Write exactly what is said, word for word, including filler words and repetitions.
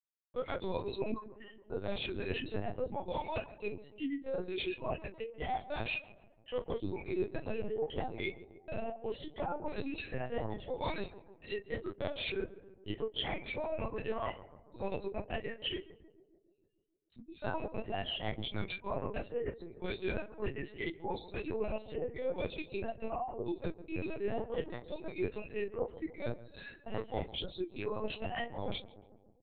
Az elsődleges magammal, és is van egy járás, csak az úr nagyon jó lenni. Hosszítában is lehet fogadni. Ez az első nyitottság van, hogy a egyentség. Számogatásság is nem csak arról beszélgetünk, hogy, hogy ez egy hosszú, vagy jó elszélgő, vagy hogy illetve arról, illetve, hogy nem tudom megírtam egy profiket, hanem fontos az, hogy kiolvasnál most.